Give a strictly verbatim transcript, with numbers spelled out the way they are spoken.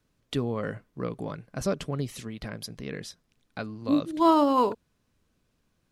adore Rogue One. I saw it twenty-three times in theaters. I loved. Whoa.